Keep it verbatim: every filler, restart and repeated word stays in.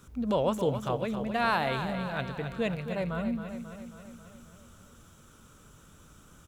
จะบอกว่าโสมเขาก็ยังไม่ได้อาจจะเป็นเพื่อนกันก็ได้มั้ง